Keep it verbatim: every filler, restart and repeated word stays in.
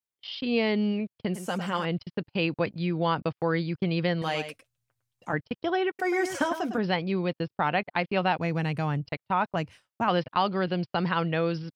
Shein can And somehow somehow anticipate what you want before you can even and like like articulate it for for yourself yourself and and present you with this product. I feel that way when I go on TikTok. Like, wow, this algorithm somehow knows